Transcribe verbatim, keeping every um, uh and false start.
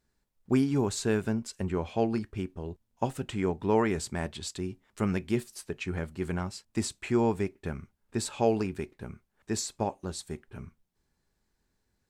We, your servants and your holy people, offer to your glorious majesty, from the gifts that you have given us, this pure victim, this holy victim, this spotless victim.